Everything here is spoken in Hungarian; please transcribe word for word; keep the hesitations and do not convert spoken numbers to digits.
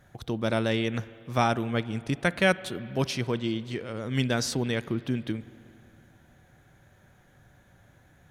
Október elején várunk megint titeket. Bocsi, hogy így minden szó nélkül tűntünk